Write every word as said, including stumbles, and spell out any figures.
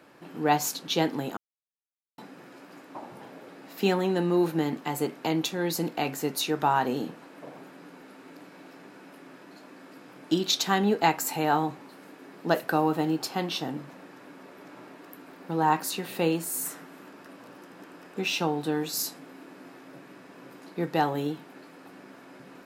Rest gently on it, feeling the movement as it enters and exits your body. Each time you exhale, let go of any tension. Relax your face, your shoulders, your belly,